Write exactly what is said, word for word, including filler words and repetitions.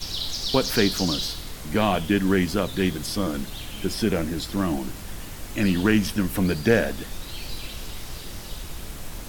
What faithfulness? God did raise up David's son to sit on his throne, and he raised him from the dead.